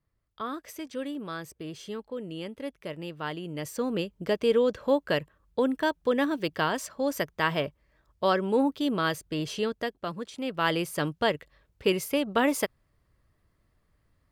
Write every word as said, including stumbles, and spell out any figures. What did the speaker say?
आँख से जुड़ी मांसपेशियों को नियंत्रित करने वाली नसों में गतिरोध होकर उनका पुनःविकास हो सकता है और मुंह की मांसपेशियों तक पहुँचने वाले संपर्क फिर से बढ़ सकते हैं।